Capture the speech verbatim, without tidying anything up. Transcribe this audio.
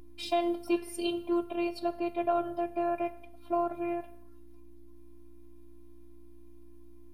Shell sits in two trays located on the turret floor rear.